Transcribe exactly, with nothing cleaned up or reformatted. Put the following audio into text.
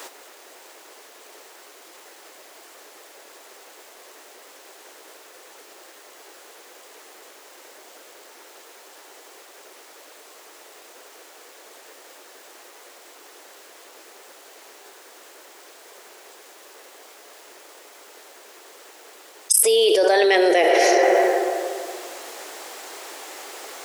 Sí, totalmente.